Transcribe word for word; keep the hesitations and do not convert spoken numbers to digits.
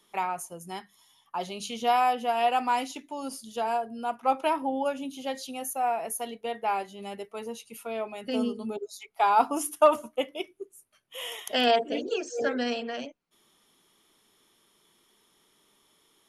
praças, né? A gente já, já era mais, tipo, já na própria rua a gente já tinha essa, essa liberdade, né? Depois acho que foi aumentando Sim. o número de carros, talvez. É, tem isso também, né?